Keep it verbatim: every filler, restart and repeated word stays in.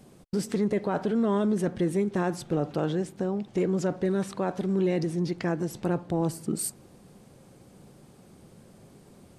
Dos trinta e quatro nomes apresentados pela atual gestão, temos apenas quatro mulheres indicadas para postos.